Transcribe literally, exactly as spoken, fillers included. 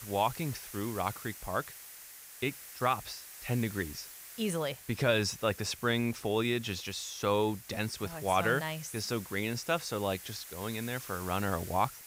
walking through Rock Creek Park, it drops ten degrees. Easily. Because like the spring foliage is just so dense with oh, it's water. So nice. It's so green and stuff. So like just going in there for a run or a walk,